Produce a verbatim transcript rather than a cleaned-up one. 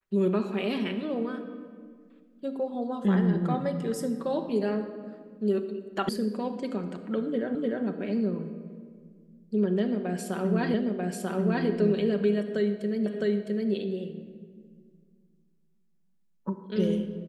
Người bà khỏe hẳn luôn á, chứ cũng không có Ừ. phải là có mấy kiểu xương cốt gì đâu. Như tập xương cốt chứ còn tập đúng thì đó thì rất là khỏe người. Nhưng mà nếu mà bà sợ quá thì nếu mà bà sợ quá thì tôi nghĩ là Pilates cho nó nhẹ, cho nó nhẹ nhàng. Ok. Ừ.